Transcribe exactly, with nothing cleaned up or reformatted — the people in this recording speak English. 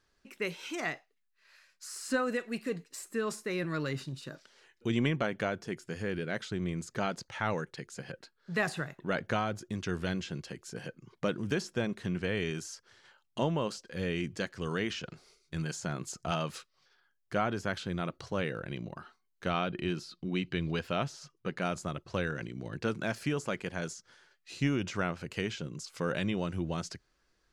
the hit so that we could still stay in relationship. What you mean by God takes the hit, it actually means God's power takes a hit. That's right. Right. God's intervention takes a hit. But this then conveys almost a declaration in this sense of God is actually not a player anymore. God is weeping with us, but God's not a player anymore. It doesn't, that feels like it has huge ramifications for anyone who wants to